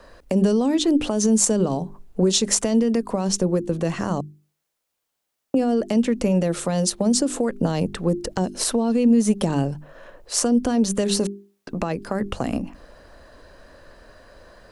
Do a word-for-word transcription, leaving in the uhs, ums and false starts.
In the large and pleasant salon, which extended across the width of the house, Rossignol entertained their friends once a fortnight with a soirée musicale, sometimes their by card playing.